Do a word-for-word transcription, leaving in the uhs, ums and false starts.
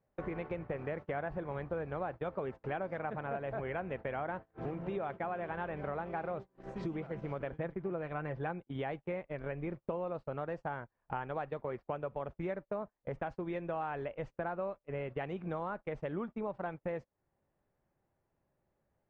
Tiene que entender que ahora es el momento de Novak Djokovic. Claro que Rafa Nadal es muy grande, pero ahora un tío acaba de ganar en Roland Garros su vigésimo tercer título de Grand Slam y hay que rendir todos los honores a, a Novak Djokovic. Cuando, por cierto, está subiendo al estrado de Yannick Noah, que es el último francés